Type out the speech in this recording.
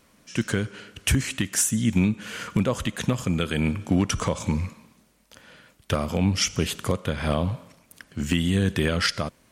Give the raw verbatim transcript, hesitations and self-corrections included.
Stücke tüchtig sieden und auch die Knochen darin gut kochen. Darum spricht Gott der Herr, wehe der Stadt,